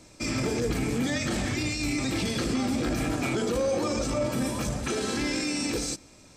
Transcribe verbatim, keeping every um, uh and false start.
Make me the king. The door was open.